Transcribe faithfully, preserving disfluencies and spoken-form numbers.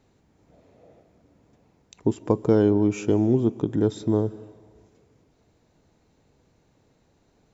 успокаивающая музыка для сна